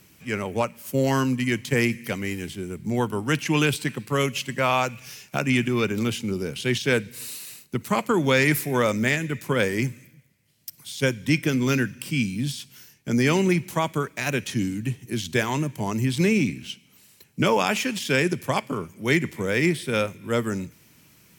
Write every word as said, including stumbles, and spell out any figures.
You know, what form do you take? I mean, is it a more of a ritualistic approach to God? How do you do it? And listen to this. They said, the proper way for a man to pray, said Deacon Leonard Keys, and the only proper attitude is down upon his knees. No, I should say the proper way to pray, uh, Reverend